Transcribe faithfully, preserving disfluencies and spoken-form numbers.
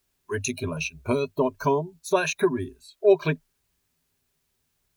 reticulation perth dot com slash careers or click